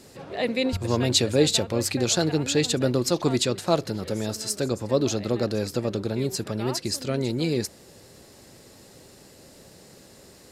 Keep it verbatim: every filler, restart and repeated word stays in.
W momencie wejścia Polski do Schengen przejścia będą całkowicie otwarte, natomiast z tego powodu, że droga dojazdowa do granicy po niemieckiej stronie nie jest